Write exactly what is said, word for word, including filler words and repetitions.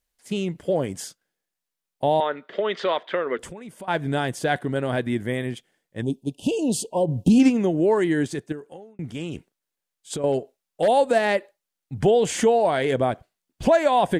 fifteen points on points off turnover. twenty-five to nine, Sacramento had the advantage. And the, the Kings are beating the Warriors at their own game. So all that bullshit about playoff